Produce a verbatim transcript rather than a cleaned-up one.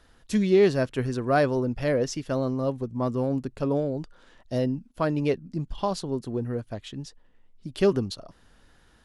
Two years after his arrival in Paris, he fell in love with Madame de Calonde, and finding it impossible to win her affections, he killed himself.